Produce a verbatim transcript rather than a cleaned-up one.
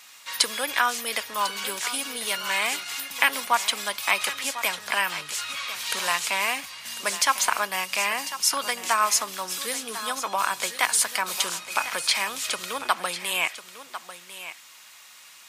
ជំរុញឲ្យមេដឹកនាំយោធាមីយ៉ាន់ម៉ាអនុវត្តចំណុចឯកភាពទាំងប្រាំតុលាការបញ្ចប់សវនាការសួរដេញដោលសំណុំរឿងញុះញង់របស់អតីតសកម្មជនបកប្រឆាំងចំនួនដប់បីនាក់